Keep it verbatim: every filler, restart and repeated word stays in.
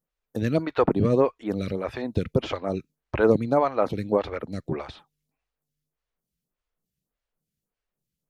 En el ámbito privado y en la relación interpersonal predominaban las lenguas vernáculas.